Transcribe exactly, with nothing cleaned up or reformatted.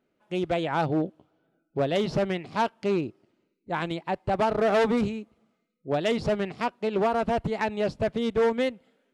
بيعه، وليس من حق يعني التبرع به، وليس من حق الورثة أن يستفيدوا منه،